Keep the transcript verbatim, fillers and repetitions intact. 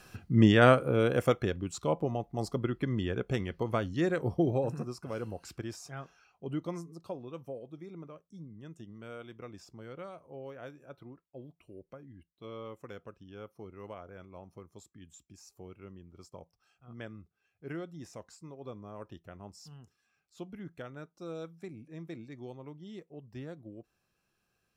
med uh, F R P-budskap om at man skal bruke mer penger på veier, og at det skal være makspris. Ja. Og du kan kalle det hva du vil, men det har ingenting med liberalisme å gjøre, og jeg, jeg tror alt håp er ute for det partiet for å være en eller annen form for spydspiss for mindre stat. Ja. Men Rød Isaksen og denne artikkelen hans, mm. så bruker han et, uh, veld, en veldig god analogi, og det går